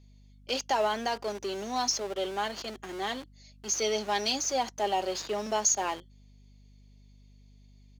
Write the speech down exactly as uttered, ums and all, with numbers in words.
Esta banda continúa sobre el margen anal y se desvanece hasta la región basal.